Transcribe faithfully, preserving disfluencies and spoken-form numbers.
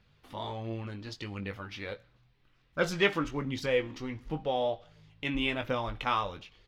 phone and just doing different shit. That's the difference when you say between football in the N F L and college.